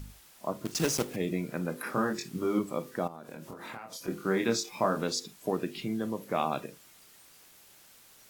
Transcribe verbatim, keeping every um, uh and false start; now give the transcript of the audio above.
are participating in the current move of God and perhaps the greatest harvest for the kingdom of God